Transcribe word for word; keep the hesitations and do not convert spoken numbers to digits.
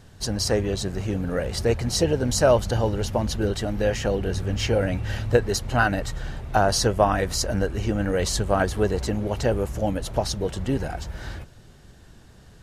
and the saviours of the human race. They consider themselves to hold the responsibility on their shoulders of ensuring that this planet uh, survives and that the human race survives with it in whatever form it's possible to do that.